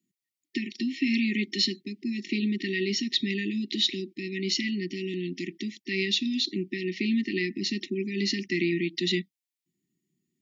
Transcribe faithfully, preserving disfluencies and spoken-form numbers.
Tartufi eriüritused pakuvad filmidele lisaks meelelahutuslaupäevani sel nädalal on Tartuf täies hoos ning peale filmide leiab aset hulgaliselt eriüritusi.